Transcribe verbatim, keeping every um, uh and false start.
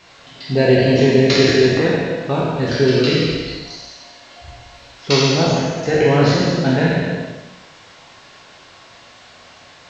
the reconciliation is selected for S Q L query. So we must set ownership and then